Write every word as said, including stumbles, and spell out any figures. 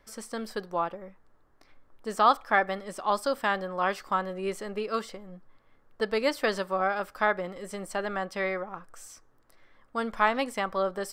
systems with water. Dissolved carbon is also found in large quantities in the ocean. The biggest reservoir of carbon is in sedimentary rocks. One prime example of this